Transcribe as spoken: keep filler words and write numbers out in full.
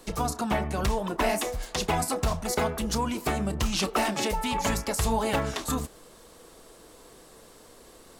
Tu penses comment le cœur lourd me baisse. J'y pense encore plus quand une jolie fille me dit je t'aime. Je vais vivre jusqu'à sourire, souffre.